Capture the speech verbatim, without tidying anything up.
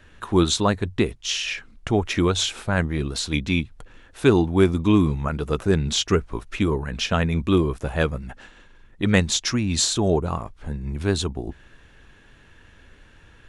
was like a ditch, tortuous, fabulously deep, filled with gloom under the thin strip of pure and shining blue of the heaven. Immense trees soared up, invisible.